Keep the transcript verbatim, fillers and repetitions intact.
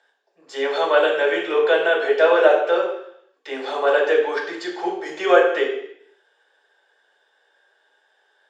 जेव्हा मला नवीन लोकांना भेटावं लागतं तेव्हा मला त्या गोष्टीची खूप भीती वाटते.